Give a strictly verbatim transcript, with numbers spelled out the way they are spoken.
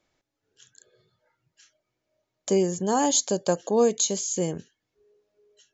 ты знаешь что такое часы